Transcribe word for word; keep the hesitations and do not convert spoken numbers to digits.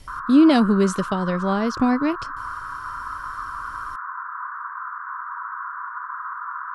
You know who is the father of lies, Margaret?